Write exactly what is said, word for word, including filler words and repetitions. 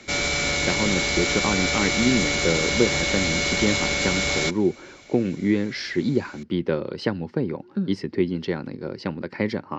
然后呢，截至二零二一年的未来三年期间哈，将投入共约十亿韩币的项目费用，以此推进这样的一个项目的开展哈。